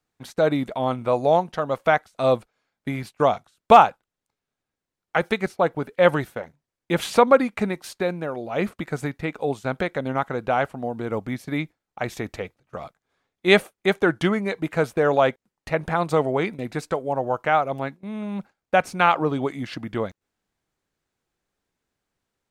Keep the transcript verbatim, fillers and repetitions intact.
studied on the long-term effects of these drugs. But I think it's like with everything. If somebody can extend their life because they take Ozempic and they're not going to die from morbid obesity, I say take the drug. If if they're doing it because they're like ten pounds overweight and they just don't want to work out, I'm like, mm, that's not really what you should be doing.